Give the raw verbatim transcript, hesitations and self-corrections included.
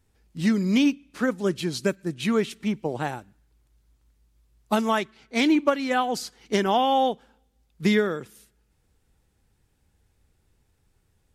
unique privileges that the Jewish people had. Unlike anybody else in all the earth.